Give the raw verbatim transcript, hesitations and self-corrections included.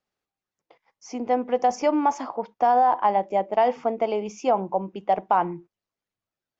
Su interpretación más ajustada a la teatral fue en televisión con "Peter Pan".